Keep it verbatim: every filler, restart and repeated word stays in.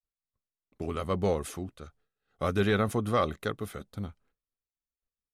Båda var barfota och hade redan fått valkar på fötterna.